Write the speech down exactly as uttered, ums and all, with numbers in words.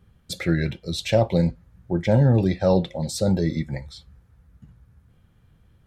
His period as chaplain were generally held on Sunday evenings.